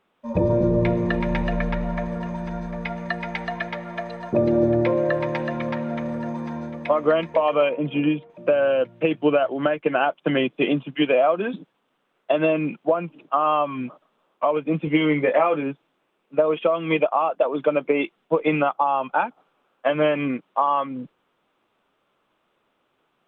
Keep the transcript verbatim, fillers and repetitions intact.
My grandfather introduced the people that were making the app to me to interview the elders. And then once um, I was interviewing the elders, they were showing me the art that was going to be put in the um, app. And then um,